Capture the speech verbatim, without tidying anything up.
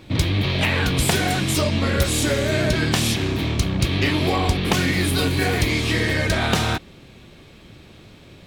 And sends a message. It won't please the naked eye.